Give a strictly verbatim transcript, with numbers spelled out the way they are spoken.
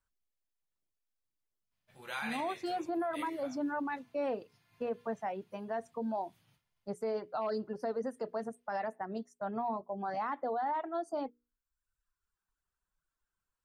No, sí, es bien normal, es bien normal que, que pues ahí tengas como ese, o incluso hay veces que puedes pagar hasta mixto, ¿no? Como de, ah, te voy a dar, no sé,